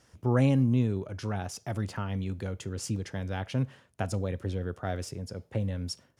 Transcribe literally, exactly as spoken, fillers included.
brand new address every time you go to receive a transaction. That's a way to preserve your privacy. And so Paynims